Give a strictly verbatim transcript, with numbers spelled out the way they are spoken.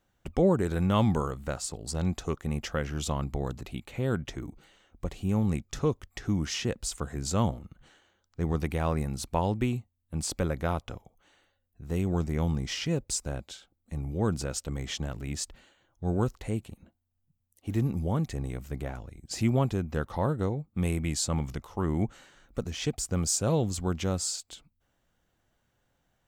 boarded a number of vessels and took any treasures on board that he cared to, but he only took two ships for his own. They were the galleons Balbi and Spelegato. They were the only ships that, in Ward's estimation at least, were worth taking. He didn't want any of the galleys. He wanted their cargo, maybe some of the crew, but the ships themselves were just...